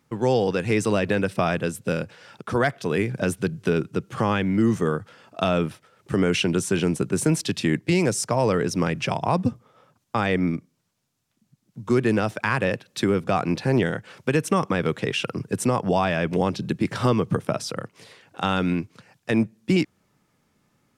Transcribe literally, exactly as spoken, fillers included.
role that Hazel identified as the correctly as the the the prime mover of promotion decisions at this institute. Being a scholar is my job. I'm good enough at it to have gotten tenure, but it's not my vocation. It's not why I wanted to become a professor. Um, and be